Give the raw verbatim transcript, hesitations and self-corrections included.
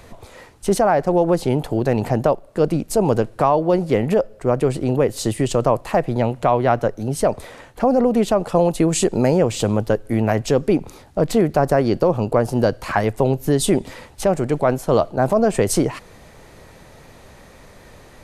接下来，透过卫星图带您看到各地这么的高温炎热，主要就是因为持续受到太平洋高压的影响。台湾的陆地上高空几乎是没有什么的云来遮蔽。而至于大家也都很关心的台风资讯，气象署就观测了南方的水汽。